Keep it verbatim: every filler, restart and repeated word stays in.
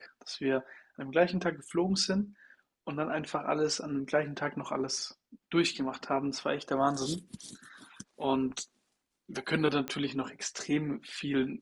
dass wir an dem gleichen Tag geflogen sind und dann einfach alles an dem gleichen Tag noch alles durchgemacht haben. Das war echt der Wahnsinn. Und wir können da natürlich noch extrem viel